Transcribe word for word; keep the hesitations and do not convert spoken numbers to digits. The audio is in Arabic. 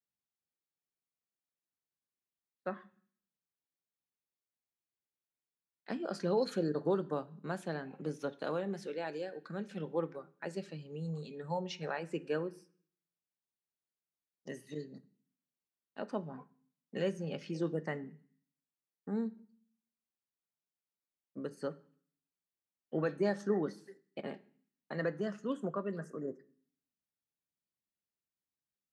صح. أيوه، أصل هو في الغُربة مثلًا بالضبط، أولًا مسؤولية عليها وكمان في الغُربة، عايزة تفهّميني إن هو مش هيبقى عايز يتجوّز؟ إزاي يعني؟ آه طبعًا، لازم يبقى في زوجة تانية. إمم، بالضبط، وبادّيها فلوس، يعني أنا بادّيها فلوس مقابل مسؤوليتها.